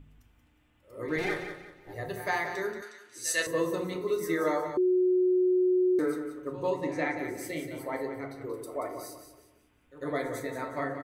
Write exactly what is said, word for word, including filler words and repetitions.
Over here, we had to factor, set both of them equal to zero. They're both exactly the same, that's why I didn't have to do it twice. Everybody understand that part?